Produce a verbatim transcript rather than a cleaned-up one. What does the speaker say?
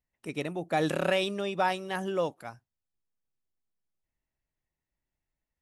que quieren buscar el reino y vainas locas.